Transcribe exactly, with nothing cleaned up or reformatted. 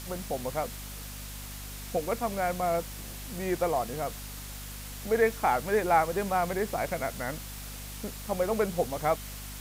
เป็นผมครับผมก็ทำงานมาดีตลอดนะครับไม่ได้ขาดไม่ได้ลาไม่ได้มาไม่ได้สายขนาดนั้นทำไมต้องเป็นผมอะครับ